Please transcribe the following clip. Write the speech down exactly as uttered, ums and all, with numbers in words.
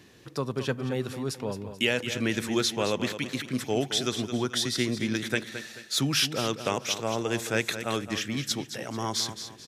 Oder bist du eben mehr der Fußballer? Ja, ich bin mehr der Fußballer. Aber ich bin, ich bin froh gewesen, dass wir gut sind, weil ich denke, sonst auch der Abstrahlereffekt auch in der Schweiz, wo dermaßen